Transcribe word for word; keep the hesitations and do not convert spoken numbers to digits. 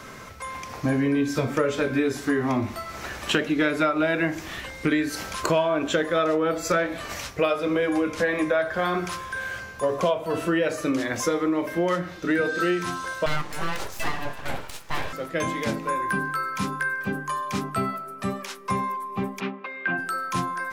Maybe you need some fresh ideas for your home. Check you guys out later. Please call and check out our website, plaza maywood painting dot com, or call for a free estimate at seven oh four, three oh three, five oh five. So catch you guys later.